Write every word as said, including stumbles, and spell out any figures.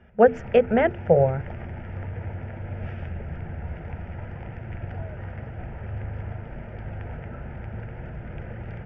What's it meant for?